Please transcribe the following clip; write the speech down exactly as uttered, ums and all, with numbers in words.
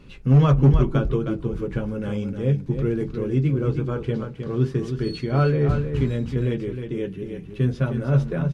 numai cupru catodic, cum făceam înainte, cupru electrolitic, vreau să facem produse speciale, cine înțelege știe ce înseamnă astea.